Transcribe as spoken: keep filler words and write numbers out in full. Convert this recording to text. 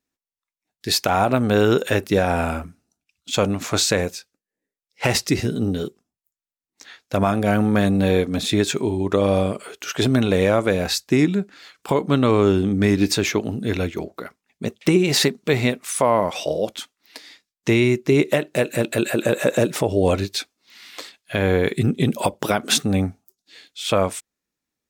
Det starter med, at jeg sådan får sat hastigheden ned. Der er mange gange, man, øh, man siger til otter, du skal simpelthen lære at være stille. Prøv med noget meditation eller yoga. Men det er simpelthen for hårdt. Det, det er alt, alt, alt, alt, alt, alt, alt for hurtigt. Øh, en, en opbremsning. Så